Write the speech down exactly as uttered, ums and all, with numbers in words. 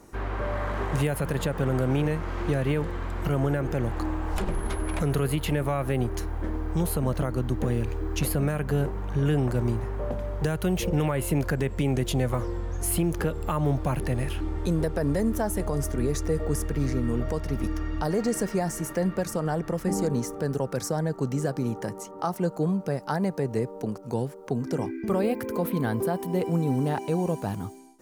Viața trecea pe lângă mine, iar eu rămâneam pe loc. Într-o zi cineva a venit, nu să mă tragă după el, ci să meargă lângă mine. De atunci nu mai simt că depind de cineva, simt că am un partener. Independența se construiește cu sprijinul potrivit. Alege să fii asistent personal profesionist pentru o persoană cu dizabilități. Află cum pe a n p d punct gov punct r o. Proiect cofinanțat de Uniunea Europeană.